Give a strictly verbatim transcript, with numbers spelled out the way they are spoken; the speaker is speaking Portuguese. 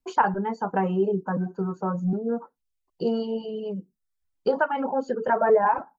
puxado, né, só para ele, fazer tudo sozinho. E eu também não consigo trabalhar